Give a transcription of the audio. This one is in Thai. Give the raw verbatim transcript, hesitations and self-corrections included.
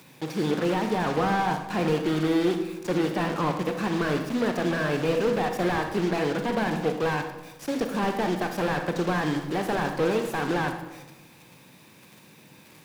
ถึงระยะยาวว่าภายในปีนี้จะมีการออกผลิตภัณฑ์ใหม่ขึ้นมาจำหน่ายในรูปแบบสลากกินแบ่งรัฐบาลหกหลักซึ่งจะคล้ายกันกับสลากปัจจุบันและสลากตัวเลขสามหลัก